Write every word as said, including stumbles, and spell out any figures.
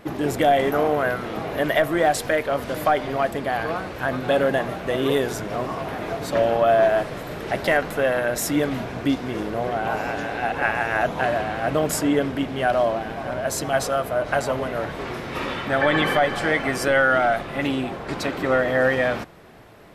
This guy, you know, and in every aspect of the fight, you know, I think I, I'm better than, than he is, you know. So uh, I can't uh, see him beat me, you know. I, I, I, I don't see him beat me at all. I, I see myself as a winner. Now, when you fight Trigg, is there uh, any particular area